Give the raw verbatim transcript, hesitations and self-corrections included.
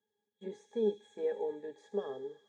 Justitieombudsman